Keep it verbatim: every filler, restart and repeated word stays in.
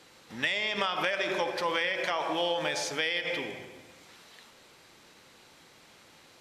Nema velikog čoveka u ovome svetu